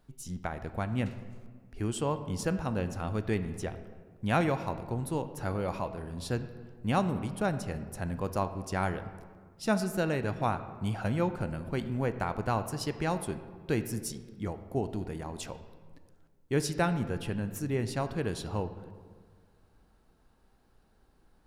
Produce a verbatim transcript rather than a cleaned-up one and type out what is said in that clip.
即白的观念。比如说，你身旁的人常常会对你讲，你要有好的工作才会有好的人生，你要努力赚钱才能够照顾家人。像是这类的话，你很有可能会因为达不到这些标准，对自己有过度的要求。尤其当你的全能自恋消退的时候，